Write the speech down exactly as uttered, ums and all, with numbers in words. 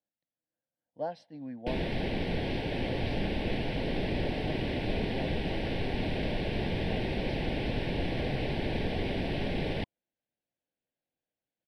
Last thing we want to